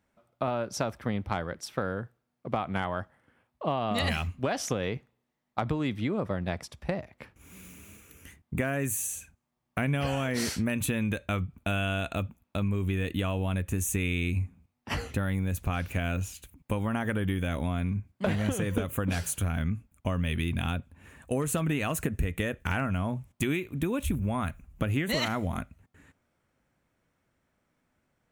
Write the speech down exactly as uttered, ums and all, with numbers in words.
uh, South Korean pirates for about an hour. Uh, yeah. Wesley, I believe you have our next pick. Guys, I know I mentioned a, a a movie that y'all wanted to see during this podcast, but we're not going to do that one. I'm going to save that for next time, or maybe not. Or somebody else could pick it. I don't know. Do it, do what you want. But here's what I want.